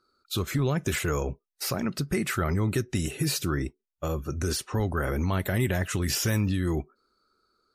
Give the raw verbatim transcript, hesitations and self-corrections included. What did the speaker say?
So if you like the show, sign up to Patreon. You'll get the history of this program. And Mike, I need to actually send you